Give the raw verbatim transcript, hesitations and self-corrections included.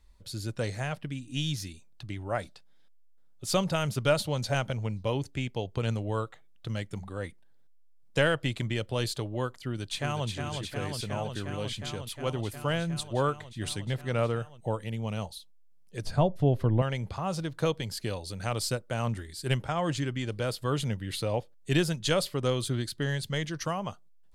is that they have to be easy to be right. But sometimes the best ones happen when both people put in the work to make them great. Therapy can be a place to work through the challenges the challenge, you face challenge, in all of your relationships, whether with friends, work, your significant other, or anyone else. It's helpful for learning positive coping skills and how to set boundaries. It empowers you to be the best version of yourself. It isn't just for those who've experienced major trauma.